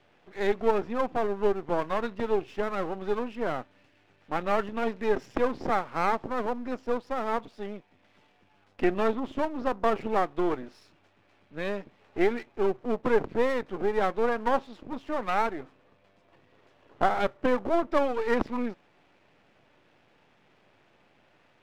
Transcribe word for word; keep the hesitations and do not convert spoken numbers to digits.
É igualzinho eu falo, Lorival, na hora de elogiar, nós vamos elogiar. Mas na hora de nós descer o sarrafo, nós vamos descer o sarrafo sim. Porque nós não somos abajuladores, né? Ele, o, o prefeito, o vereador é nosso funcionário. Ah, pergunta esse Luiz